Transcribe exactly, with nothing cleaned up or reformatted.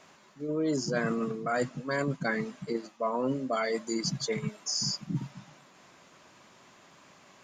The reason, like mankind, is bound by these chains.